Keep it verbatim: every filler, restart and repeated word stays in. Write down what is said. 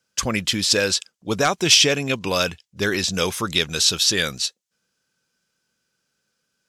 twenty-two says, "Without the shedding of blood, there is no forgiveness of sins."